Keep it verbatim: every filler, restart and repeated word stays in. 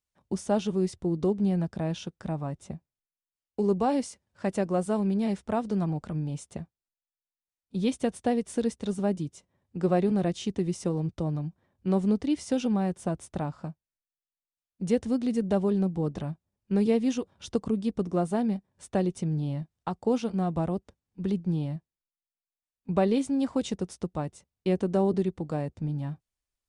Усаживаюсь поудобнее на краешек кровати. Улыбаюсь, хотя глаза у меня и вправду на мокром месте. Есть отставить сырость разводить, говорю нарочито веселым тоном, но внутри все сжимается от страха. Дед выглядит довольно бодро, но я вижу, что круги под глазами стали темнее, а кожа, наоборот, бледнее. Болезнь не хочет отступать, и это до одури пугает меня.